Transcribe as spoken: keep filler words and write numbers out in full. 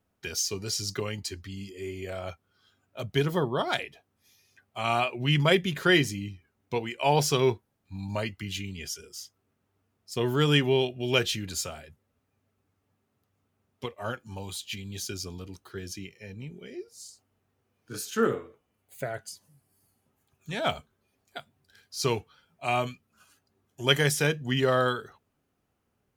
this. So this is going to be a, uh, a bit of a ride. Uh, we might be crazy, but we also might be geniuses. So really, we'll we'll let you decide. But aren't most geniuses a little crazy anyways? That's true. Facts. Yeah. Yeah. So, um, like I said, we are